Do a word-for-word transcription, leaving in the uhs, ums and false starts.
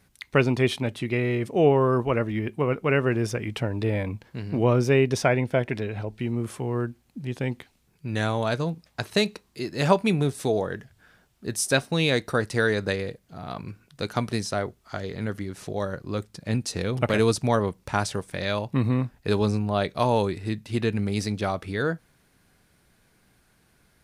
presentation that you gave or whatever you whatever it is that you turned in mm-hmm. was a deciding factor? Did it help you move forward, do you think? No, I don't. I think it, it helped me move forward. It's definitely a criteria they um, the companies I, I interviewed for looked into, okay. but it was more of a pass or fail. Mm-hmm. It wasn't like, oh, he, he did an amazing job here.